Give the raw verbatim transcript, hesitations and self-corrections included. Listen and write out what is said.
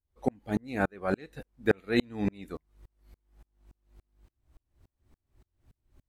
Compañía de Ballet del Reino Unido.